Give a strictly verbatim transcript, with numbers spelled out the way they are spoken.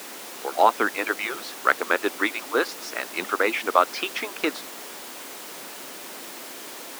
For author interviews, recommended reading lists, and information about teaching kids